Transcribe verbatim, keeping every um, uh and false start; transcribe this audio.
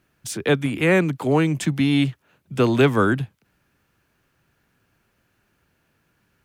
at the end going to be delivered